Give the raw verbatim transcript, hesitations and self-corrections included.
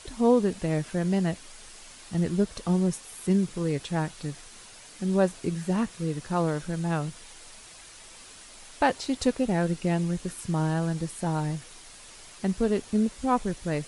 to hold it there for a minute, and it looked almost sinfully attractive, and was exactly the colour of her mouth. But she took it out again with a smile and a sigh, and put it in the proper place